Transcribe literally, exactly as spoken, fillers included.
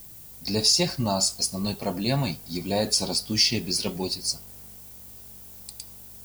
Для всех нас основной проблемой является растущая безработица.